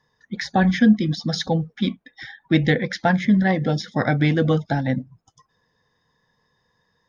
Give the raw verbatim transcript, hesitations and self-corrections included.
Expansion teams must compete with their expansion rivals for available talent.